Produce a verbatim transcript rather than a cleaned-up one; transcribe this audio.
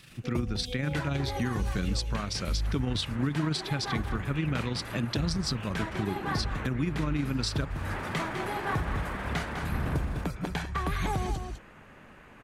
through the standardized Eurofins process, the most rigorous testing for heavy metals and dozens of other pollutants. And we've gone even a step